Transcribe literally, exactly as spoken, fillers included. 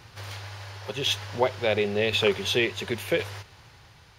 I just whack that in there so you can see it's a good fit.